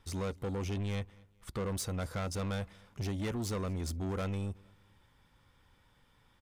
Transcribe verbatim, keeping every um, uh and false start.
zlé položenie, v ktorom sa nachádzame, že Jeruzalem je zbúraný,